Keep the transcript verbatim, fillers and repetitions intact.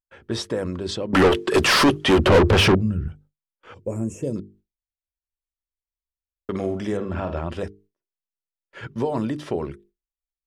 bestämdes av blott ett sjuttiotal personer, och han kände förmodligen hade han rätt. Vanligt folk